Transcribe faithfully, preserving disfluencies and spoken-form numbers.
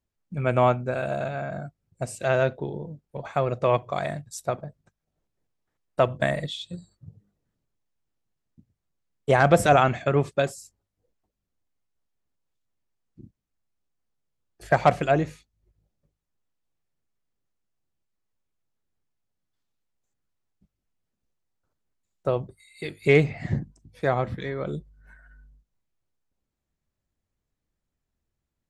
لما نقعد آه، أسألك و- وأحاول أتوقع يعني استبعد. طب ماشي. يعني بسأل عن حروف بس. في حرف الألف. طب إيه؟ في حرف إيه ولا؟